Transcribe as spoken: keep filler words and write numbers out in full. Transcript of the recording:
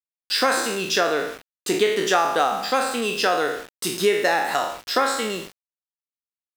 trusting each other to get the job done, trusting each other to give that help, trusting